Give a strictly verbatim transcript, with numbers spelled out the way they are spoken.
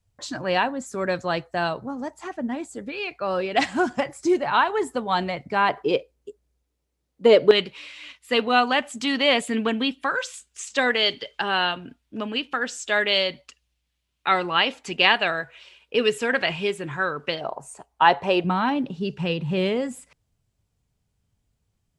Fortunately, I was sort of like the, well, let's have a nicer vehicle, you know, let's do that. I was the one that got it, that would say, well, let's do this. And when we first started, um, when we first started our life together, it was sort of a his and her bills. I paid mine, he paid his.